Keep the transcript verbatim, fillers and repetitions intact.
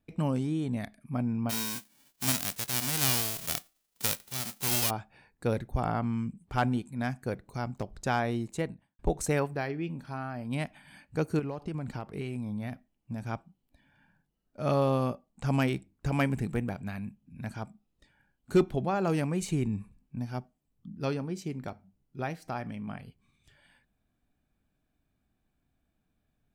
เทคโนโลยีเนี่ยมันมันมันอาจจะทำให้เราแบบเกิดความกลัวเกิดความพานิคนะเกิดความตกใจเช่นพวก self driving car อย่างเงี้ยก็คือรถที่มันขับเองอย่างเงี้ยนะครับเอ่อทำไมทำไมมันถึงเป็นแบบนั้นนะครับคือผมว่าเรายังไม่ชินนะครับเรายังไม่ชินกับไลฟ์สไตล์ใหม่ๆ